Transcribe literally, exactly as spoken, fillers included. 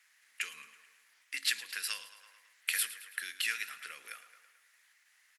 좀 잊지 못해서 계속 그 기억이 남더라고요.